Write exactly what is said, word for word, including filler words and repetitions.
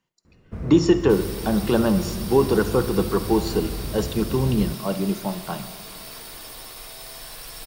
De Sitter and Clemens both refer to the proposal as Newtonian or uniform time.